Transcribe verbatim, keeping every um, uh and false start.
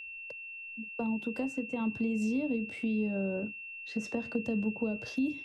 Bah, en tout cas, c'était un plaisir et puis, heu, j'espère que tu as beaucoup appris.